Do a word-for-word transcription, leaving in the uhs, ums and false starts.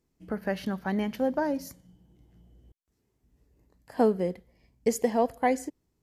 professional financial advice. COVID. Is the health crisis